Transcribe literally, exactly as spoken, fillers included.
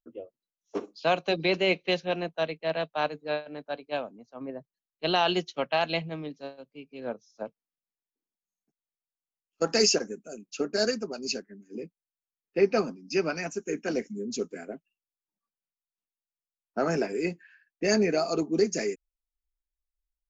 शर्त विधेयक पेश गर्ने तरिका र पारित गर्ने तरिका भन्ने संविधान त्यसलाई अलि छोटाएर लेख्न मिल्छ कि के गर्छ सर? छोटाइसके त, छोटाएरै त भनिसके मैले, त्यही त भने जे भनेको छ त्यही त लेख्दिनु नि छोटाएर। हामीलाई त्यहाँनिर अरू कुरै चाहियो।